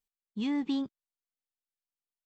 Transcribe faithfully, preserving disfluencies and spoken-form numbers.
郵便